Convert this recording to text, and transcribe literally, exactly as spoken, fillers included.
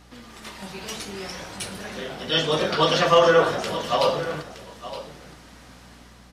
Entonces, votos a favor del objeto, por favor.